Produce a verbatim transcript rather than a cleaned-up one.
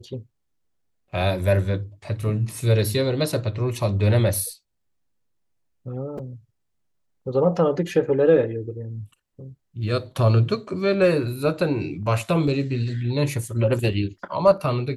Ki. Ha, ver, ver petrol veresiye vermezse petrol çal dönemez. Ha. O zaman tanıdık şoförlere veriyordur yani. Ya tanıdık böyle zaten baştan beri bil- bilinen şoförlere veriyor. Ama tanıdık